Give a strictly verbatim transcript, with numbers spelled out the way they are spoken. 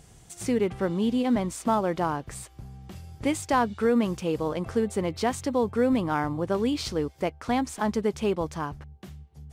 Suited for medium and smaller dogs. This dog grooming table includes an adjustable grooming arm with a leash loop that clamps onto the tabletop.